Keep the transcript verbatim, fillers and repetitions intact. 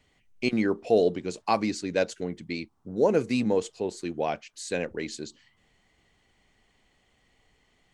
in your poll, because obviously that's going to be one of the most closely watched Senate races